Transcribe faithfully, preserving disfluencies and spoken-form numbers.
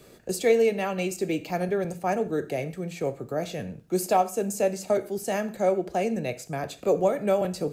Australia now needs to beat Canada in the final group game to ensure progression. Gustafsson said he's hopeful Sam Kerr will play in the next match, but won't know until